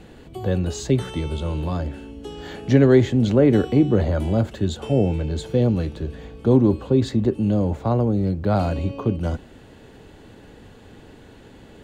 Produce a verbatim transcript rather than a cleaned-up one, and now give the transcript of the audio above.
than the safety of his own life. Generations later, Abraham left his home and his family to go to a place he didn't know, following a God he could not